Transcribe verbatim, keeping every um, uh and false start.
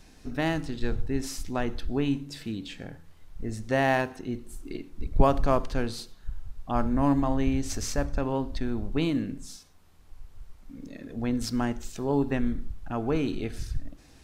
advantage of this lightweight feature is that it, it, the quadcopters are normally susceptible to winds. Winds might throw them away if